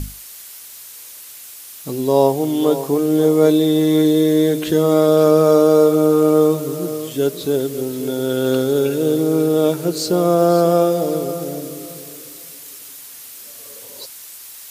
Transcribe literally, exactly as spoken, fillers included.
اللهم كن لوليك حجة بن الحسن